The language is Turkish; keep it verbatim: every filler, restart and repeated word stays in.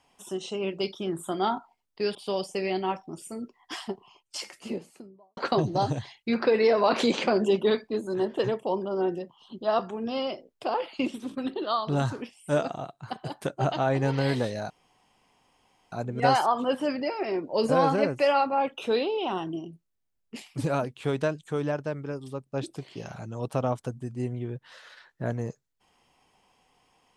şehirdeki insana, diyorsa o seviyen artmasın. Çık diyorsun balkondan. Yukarıya bak ilk önce, gökyüzüne, telefondan önce. Ya bu ne Paris, bu ne lanet La- hırsı. a- a- Aynen öyle ya. Hani Ya biraz anlatabiliyor muyum? O evet zaman hep evet. beraber köye yani. Ya köyden köylerden biraz uzaklaştık ya. Hani o tarafta dediğim gibi yani